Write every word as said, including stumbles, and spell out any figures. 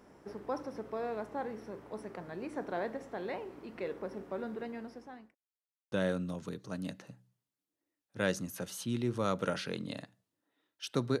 El presupuesto se puede gastar y se, o se canaliza a través de esta ley y que pues el pueblo hondureño no se sabe. Новые планеты. Разница в силе воображения. Чтобы